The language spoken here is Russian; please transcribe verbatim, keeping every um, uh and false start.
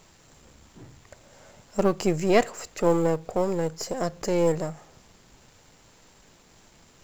руки вверх в темной комнате отеля